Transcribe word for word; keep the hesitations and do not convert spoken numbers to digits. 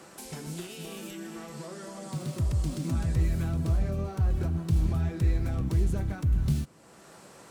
ко мне. Малиновый ладан, малиновый закат.